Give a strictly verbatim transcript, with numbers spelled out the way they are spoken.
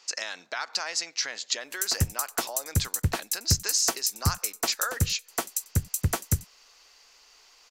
and baptizing transgenders and not calling them to repentance. This is not a church.